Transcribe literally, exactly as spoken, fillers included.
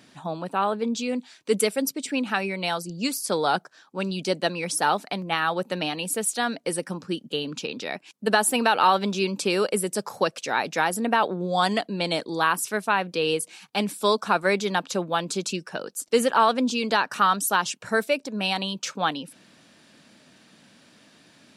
home with Olive and June, the difference between how your nails used to look when you did them yourself and now with the Mani system is a complete game changer. The best thing about Olive and June too is it's a quick dry. It dries in about one minute, lasts for five days, and full coverage in up to one to two coats. Visit olive and june dot com slash perfect mani twenty.